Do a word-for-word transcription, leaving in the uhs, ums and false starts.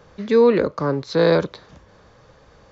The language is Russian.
дюля концерт